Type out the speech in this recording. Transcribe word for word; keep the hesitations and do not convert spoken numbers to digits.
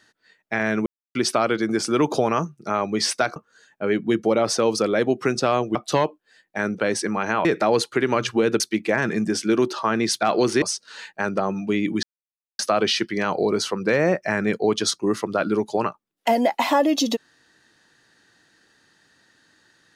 And we started in this little corner. Um, we stuck, uh, we, we bought ourselves a label printer, laptop, and base in my house. Yeah, that was pretty much where this began, in this little tiny spot. That was it. And um, we, we started shipping out orders from there, and it all just grew from that little corner. And how did you do?